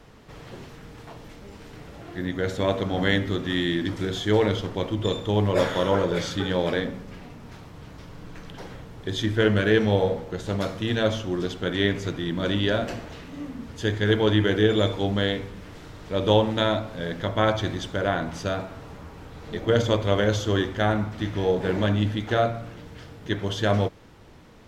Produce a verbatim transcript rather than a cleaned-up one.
Quindi questo altro momento di riflessione, soprattutto attorno alla parola del Signore, e ci fermeremo questa mattina sull'esperienza di Maria. Cercheremo di vederla come la donna eh, capace di speranza, e questo attraverso il cantico del Magnificat che possiamo